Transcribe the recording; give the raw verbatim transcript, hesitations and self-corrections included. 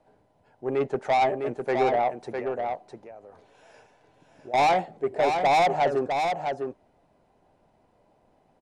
We need to try and, and to figure it out and to figure it out together. Why? Because Why? God has in God has in